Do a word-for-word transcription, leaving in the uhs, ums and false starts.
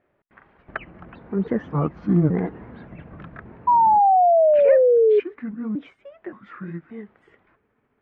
I'm just not seeing it. She could really see those ravens.